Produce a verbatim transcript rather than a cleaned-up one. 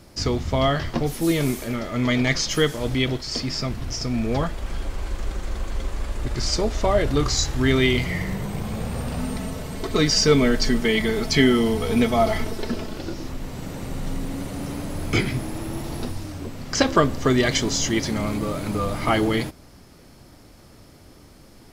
so far. Hopefully in, in, on my next trip I'll be able to see some some more, because so far it looks really really similar to Vegas, to Nevada. Except for for the actual streets, you know, and the and the highway.